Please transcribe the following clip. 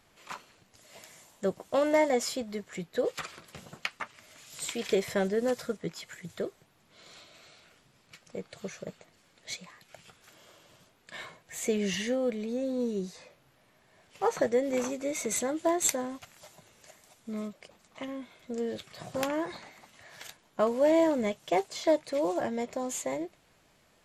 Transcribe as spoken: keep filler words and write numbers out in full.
Donc on a la suite de Pluto, suite et fin de notre petit Pluto. C'est trop chouette, j'ai hâte. C'est joli. Oh, ça donne des idées, c'est sympa ça. Donc un, deux, trois. Ah ouais, on a quatre châteaux à mettre en scène.